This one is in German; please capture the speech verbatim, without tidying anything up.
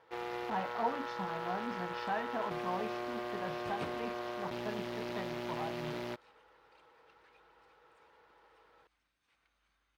Bei Oldtimern sind Schalter und Leuchten für das Standlicht noch völlig getrennt vorhanden.